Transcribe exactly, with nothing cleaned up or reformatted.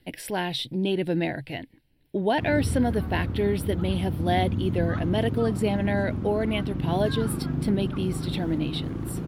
slash Native American. What are some of the factors that may have led either a medical examiner or an anthropologist to make these determinations?